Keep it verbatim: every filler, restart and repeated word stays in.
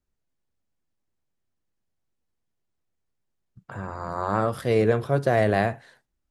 อ่าโอเคเริ่มเข้าใจแล้ว